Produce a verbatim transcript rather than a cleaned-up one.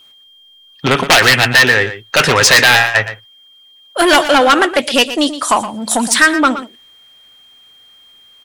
แล้วก็ปล่อยไว้นั้นได้เลยก็ถือว่าใช้ได้เออเราเราว่ามันเป็นเทคนิคของของช่างบาง